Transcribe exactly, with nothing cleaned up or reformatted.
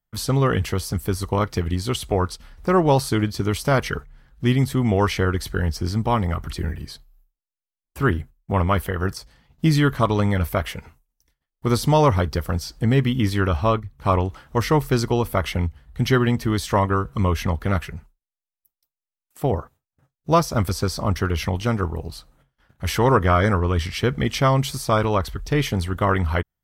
have similar interests in physical activities or sports that are well suited to their stature, leading to more shared experiences and bonding opportunities. three. One of my favorites, easier cuddling and affection. With a smaller height difference, it may be easier to hug, cuddle, or show physical affection, contributing to a stronger emotional connection. four. Less emphasis on traditional gender roles. A shorter guy in a relationship may challenge societal expectations regarding height